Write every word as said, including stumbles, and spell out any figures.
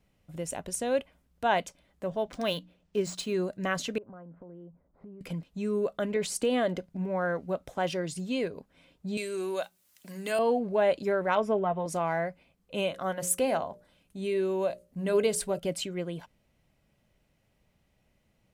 of this episode, but the whole point is to masturbate mindfully so you can you understand more what pleasures you. You know what your arousal levels are in, on a scale. You notice what gets you really